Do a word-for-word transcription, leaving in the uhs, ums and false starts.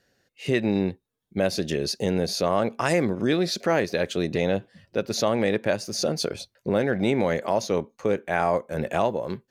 hidden messages in this song. I am really surprised, actually, Dana, that the song made it past the censors. Leonard Nimoy also put out an album